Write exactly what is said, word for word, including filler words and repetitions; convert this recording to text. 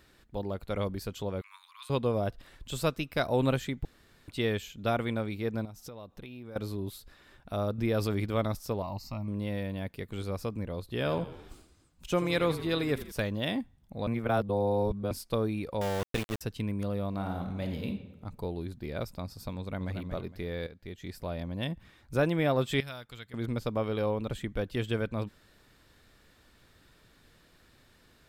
podľa ktorého by sa človek mohol rozhodovať. Čo sa týka ownershipu, tiež Darwinových jedenásť celá tri versus uh, Diazových dvanásť celá osem nie je nejaký akože zásadný rozdiel. V čom je rozdiel je v cene, len Vrado stojí o tri desatiny milióna menej ako Luis Diaz, tam sa samozrejme hýbali tie, tie čísla jemne. Za nimi ale číha, akože keby sme sa bavili o ownershipe, tiež devätnásť